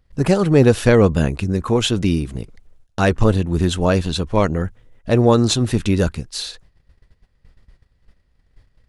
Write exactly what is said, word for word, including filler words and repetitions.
The Count made a faro bank in the course of the evening. I punted with his wife as a partner, and won some fifty ducats.